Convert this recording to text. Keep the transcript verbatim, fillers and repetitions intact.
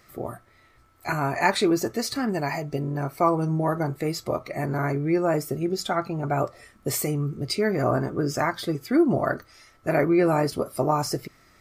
for. Uh, actually, it was at this time that I had been uh, following Morg on Facebook, and I realized that he was talking about the same material, and it was actually through Morg that I realized what philosophy